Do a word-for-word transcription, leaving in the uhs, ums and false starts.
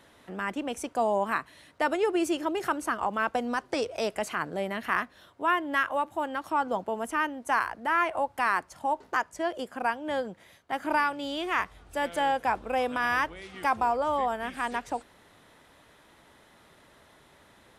มาที่เม็กซิโกค่ะ ดับเบิลยู บี ซี เขามีคำสั่งออกมาเป็นมติเอกฉันท์เลยนะคะว่านวพลนครหลวงโปรโมชั่นจะได้โอกาสชกตัดเชือกอีกครั้งหนึ่งแต่คราวนี้ค่ะจะเจอกับเรมาร์ส กาบาโลนะคะนักชก